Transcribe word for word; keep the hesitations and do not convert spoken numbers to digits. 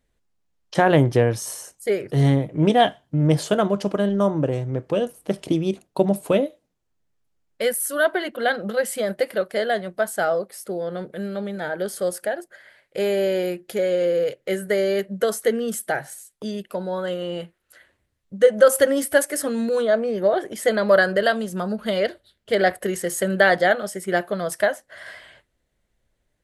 Challengers. Sí. Eh, mira, me suena mucho por el nombre. ¿Me puedes describir cómo fue? Es una película reciente, creo que del año pasado, que estuvo nom- nominada a los Oscars, eh, que es de dos tenistas y como de, de dos tenistas que son muy amigos y se enamoran de la misma mujer, que la actriz es Zendaya, no sé si la conozcas.